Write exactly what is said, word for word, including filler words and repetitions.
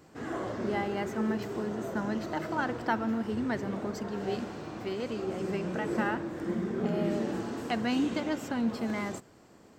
E aí essa é uma exposição, eles até falaram que estava no Rio, mas eu não consegui ver, ver e aí veio pra cá. É, é bem interessante, né?